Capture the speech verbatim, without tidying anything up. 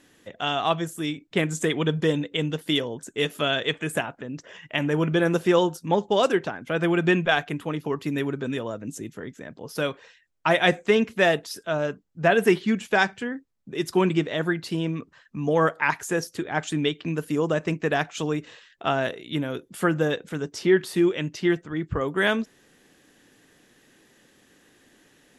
Uh, obviously, Kansas State would have been in the field if uh, if this happened, and they would have been in the field multiple other times, right? They would have been back in twenty fourteen. They would have been the eleventh seed, for example. So I, I think that uh, that is a huge factor. It's going to give every team more access to actually making the field. I think that actually, uh, you know, for the for the tier two and tier three programs,